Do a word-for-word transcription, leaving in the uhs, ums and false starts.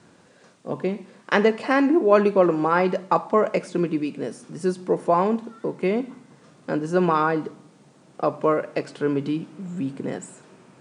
Okay, and there can be what we call a mild upper extremity weakness. This is profound, okay, and this is a mild upper extremity weakness.